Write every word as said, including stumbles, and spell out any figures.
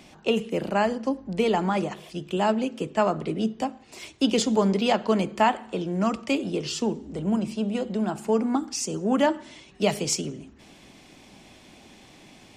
el cerrado de la malla ciclable que estaba prevista y que supondría conectar el norte y el sur del municipio de una forma segura y accesible.